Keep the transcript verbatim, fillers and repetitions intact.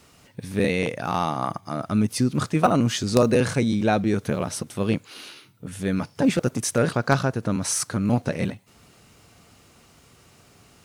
והמציאות מכתיבה לנו שזו הדרך היעילה ביותר לעשות דברים. ומתי שאתה תצטרך לקחת את המסקנות האלה.